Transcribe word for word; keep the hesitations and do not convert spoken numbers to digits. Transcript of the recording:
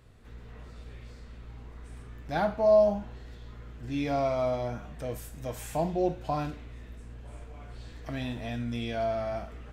That ball, the uh, the the fumbled punt. I mean, and the uh,